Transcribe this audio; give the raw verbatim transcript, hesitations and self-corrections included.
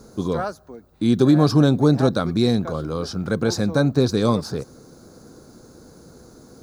Y tuvimos un encuentro también con los representantes de ONCE.